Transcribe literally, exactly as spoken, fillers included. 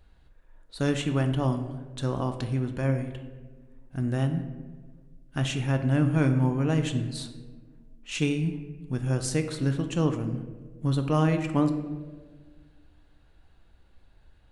So she went on till after he was buried, and then, as she had no home or relations, she, with her six little children, was obliged once